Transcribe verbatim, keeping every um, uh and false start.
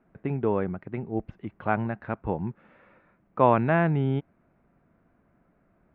Marketing โดย Marketing Oops อีกครั้งนะครับผมก่อนหน้านี้